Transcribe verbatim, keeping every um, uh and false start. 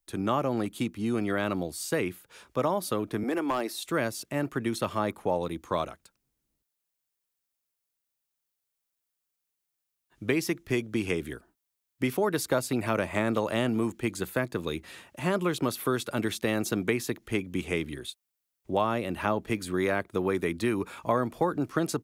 to not only keep you and your animals safe, but also to minimize stress and produce a high-quality product. Basic pig behavior. Before discussing how to handle and move pigs effectively, handlers must first understand some basic pig behaviors. Why and how pigs react the way they do are important principles